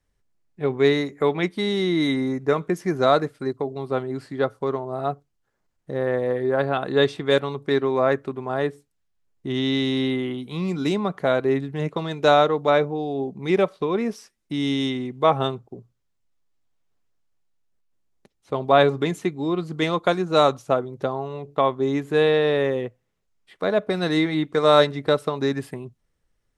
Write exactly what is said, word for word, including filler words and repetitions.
Eu, veio, eu meio que dei uma pesquisada e falei com alguns amigos que já foram lá, é, já, já estiveram no Peru lá e tudo mais. E em Lima, cara, eles me recomendaram o bairro Miraflores e Barranco. São bairros bem seguros e bem localizados, sabe? Então, talvez é. Acho que vale a pena ali ir pela indicação dele, sim.